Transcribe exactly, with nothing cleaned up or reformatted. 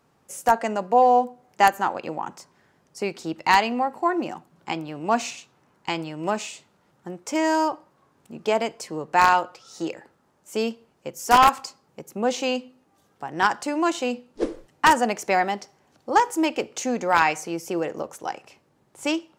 stuck in the bowl. That's not what you want. So you keep adding more cornmeal and you mush and you mush until you get it to about here. See, it's soft, it's mushy, but not too mushy. As an experiment, let's make it too dry so you see what it looks like. See,